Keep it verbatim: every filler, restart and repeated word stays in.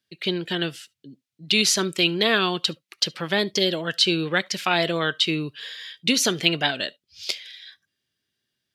you can kind of do something now to, to prevent it or to rectify it or to do something about it.